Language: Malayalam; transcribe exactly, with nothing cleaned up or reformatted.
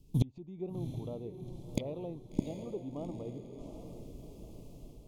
വിശദീകരണവും കൂടാതെ എയർലൈൻ ഞങ്ങളുടെ വിമാനം വൈകി.